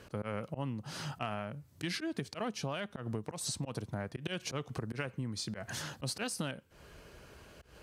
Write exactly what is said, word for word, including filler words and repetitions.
Он а, бежит, и второй человек как бы просто смотрит на это и дает человеку пробежать мимо себя. Но, соответственно,